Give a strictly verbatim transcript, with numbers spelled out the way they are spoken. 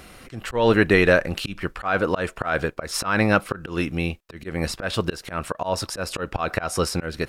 Control of your data and keep your private life private by signing up for Delete Me. They're giving a special discount for all Success Story podcast listeners. Get